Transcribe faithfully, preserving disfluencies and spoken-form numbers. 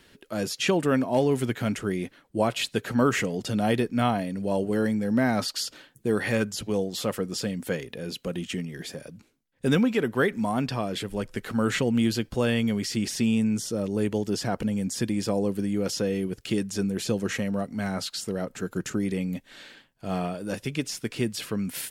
as children all over the country watch the commercial tonight at nine while wearing their masks, their heads will suffer the same fate as Buddy Junior's head. And then we get a great montage of like the commercial music playing, and we see scenes uh, labeled as happening in cities all over the U S A with kids in their silver shamrock masks. They're out trick-or-treating. Uh, I think it's the kids from